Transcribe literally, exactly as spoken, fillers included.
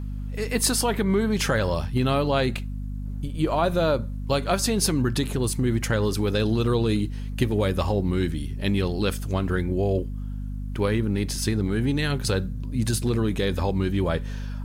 It's just like a movie trailer, you know, like you either like I've seen some ridiculous movie trailers where they literally give away the whole movie and you're left wondering, well, do I even need to see the movie now? Because I you just literally gave the whole movie away.